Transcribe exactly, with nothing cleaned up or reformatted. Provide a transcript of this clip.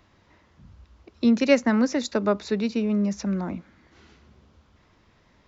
Интересная мысль, чтобы обсудить ее не со мной.